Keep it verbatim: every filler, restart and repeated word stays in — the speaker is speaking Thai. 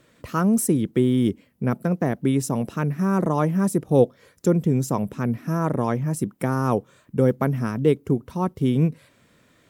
ทั้งสี่ปีนับตั้งแต่ปีสองพันห้าร้อยห้าสิบหกจนถึงสองพันห้าร้อยห้าสิบเก้าโดยปัญหาเด็กถูกทอดทิ้ง